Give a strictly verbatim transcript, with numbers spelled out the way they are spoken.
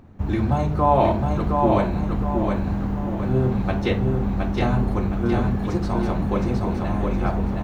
หรือไม่ก็ไม่ก็รบกวนรบกวนเพิ่มบัดเจ็ตบัดเจ็ตคนจ้างคนอีกสักสองสามคนสักสองสามคนครับ